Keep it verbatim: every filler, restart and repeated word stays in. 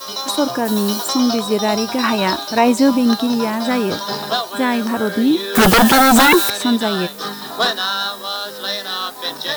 सरकारनि संबिजिरारि गाहाया रायजो बेंगिरिया जायो, जाय भारतनि हादोरगिरिजों थिसनजायो।